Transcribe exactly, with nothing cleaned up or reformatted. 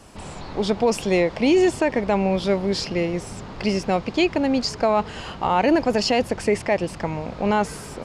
Уже после кризиса, когда мы уже вышли из кризисного пике экономического, рынок возвращается к соискательскому. У нас